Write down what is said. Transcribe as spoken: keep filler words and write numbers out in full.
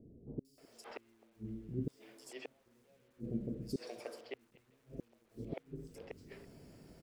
différentes sont pratiquées.